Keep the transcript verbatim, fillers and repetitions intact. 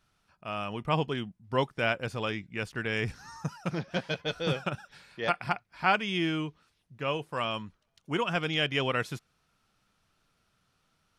Uh, we probably broke that S L A yesterday. yeah. How, how do you go from, we don't have any idea what our system